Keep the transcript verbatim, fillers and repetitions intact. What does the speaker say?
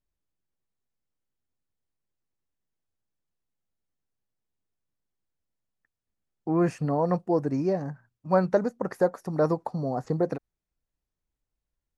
Uy, no, no podría. Bueno, tal vez porque estoy acostumbrado como a siempre